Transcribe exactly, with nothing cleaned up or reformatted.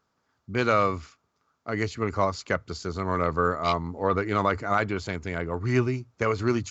bit of, I guess you would call it skepticism or whatever, um, or that, you know, like, and I do the same thing. I go, really? That was really